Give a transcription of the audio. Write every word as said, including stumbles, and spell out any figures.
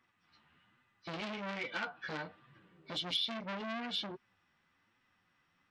The Illinois Up Cup has received numerous awards.